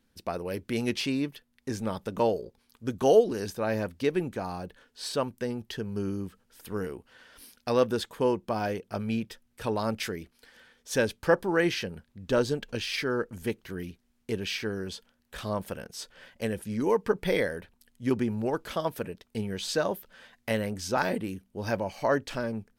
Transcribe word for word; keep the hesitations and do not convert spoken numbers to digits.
By the way, being achieved is not the goal. The goal is that I have given God something to move through. I love this quote by Amit Kalantri. It says, preparation doesn't assure victory, it assures confidence. And if you're prepared, you'll be more confident in yourself, and anxiety will have a hard time